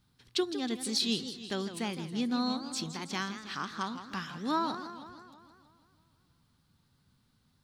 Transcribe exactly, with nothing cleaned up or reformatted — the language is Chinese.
重要的资讯都在里面哦，请大家好好把握。